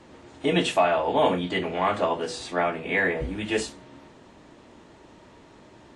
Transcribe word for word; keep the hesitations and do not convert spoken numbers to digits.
image file alone, you didn't want all this surrounding area, you would just